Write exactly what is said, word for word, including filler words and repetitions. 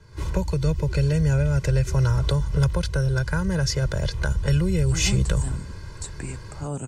Poco dopo che lei mi aveva telefonato, la porta della camera si è aperta e lui è uscito.